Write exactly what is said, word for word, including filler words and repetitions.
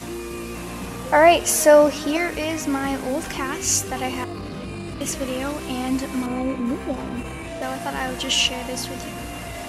Alright, so here is my old cast that I have in this video and my new one. So I thought I would just share this with you.